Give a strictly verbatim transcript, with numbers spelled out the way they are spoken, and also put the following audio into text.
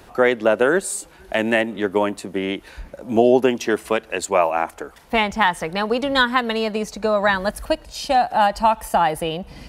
grade leathers, and then you're going to be molding to your foot as well after. Fantastic. Now, we do not have many of these to go around. Let's quick sh uh, talk sizing.